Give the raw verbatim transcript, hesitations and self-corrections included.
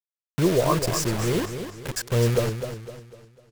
"You want to see me?" exclaimed I.